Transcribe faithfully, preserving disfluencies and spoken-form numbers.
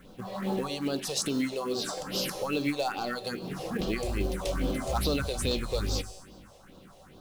All you man testing reloads, all of you that are arrogant, you know what I mean? That's all I can say because